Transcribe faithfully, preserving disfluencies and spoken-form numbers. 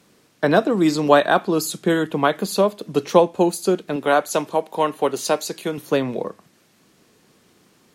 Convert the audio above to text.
Another reason why Apple is superior to Microsoft, the troll posted and grabbed some popcorn for the subsequent flame war.